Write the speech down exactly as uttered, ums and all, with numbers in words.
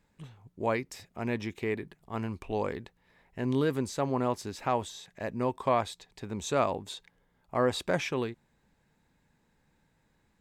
white, uneducated, unemployed, and live in someone else's house at no cost to themselves are especially